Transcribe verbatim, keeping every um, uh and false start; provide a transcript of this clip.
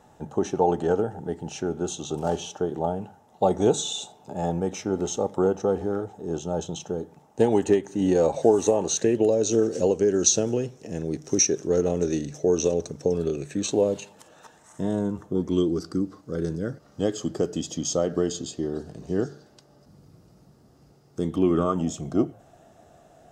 and push it all together, making sure this is a nice straight line like this, and make sure this upper edge right here is nice and straight. Then we take the uh, horizontal stabilizer elevator assembly and we push it right onto the horizontal component of the fuselage, and we'll glue it with goop right in there. Next we cut these two side braces here and here, then glue it on using goop.